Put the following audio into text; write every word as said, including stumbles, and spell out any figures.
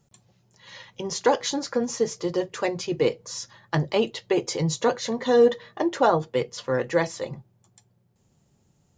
Instructions consisted of twenty bits, an eight bit instruction code and twelve bits for addressing.